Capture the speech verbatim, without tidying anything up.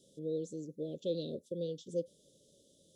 Rose is watching out for me, and she's like,